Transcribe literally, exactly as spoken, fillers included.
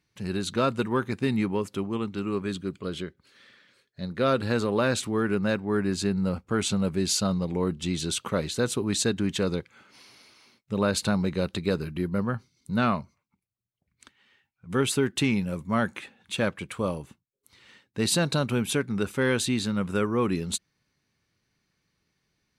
It is God that worketh in you both to will and to do of his good pleasure. And God has a last word, and that word is in the person of his Son, the Lord Jesus Christ. That's what we said to each other the last time we got together. Do you remember? Now, verse thirteen of Mark chapter twelve. They sent unto him certain of the Pharisees and of the Herodians,